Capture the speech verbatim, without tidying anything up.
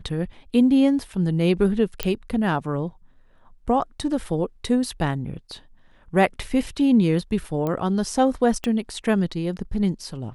Indians from the neighborhood of Cape Canaveral brought to the fort two Spaniards, wrecked fifteen years before on the southwestern extremity of the peninsula.